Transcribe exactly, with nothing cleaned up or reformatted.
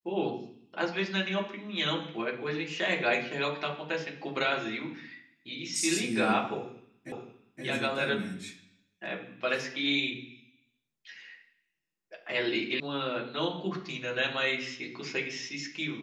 Pô, às vezes não é nem opinião, pô, é coisa de enxergar, enxergar o que tá acontecendo com o Brasil e se ligar, Sim, pô. E a galera, exatamente. é, parece que ele, ele uma, não uma cortina, né, mas ele consegue se esquivar